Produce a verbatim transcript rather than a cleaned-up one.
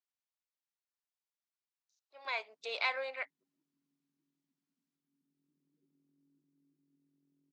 Nhưng mà chị Ariana